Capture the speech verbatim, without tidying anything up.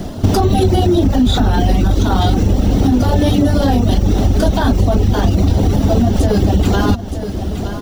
ก็ไม่ได้มีปัญหาอะไรนะคะมันก็เรื่อยๆเหมือนก็ต่างคนต่างก็มาเจอกันบ้าง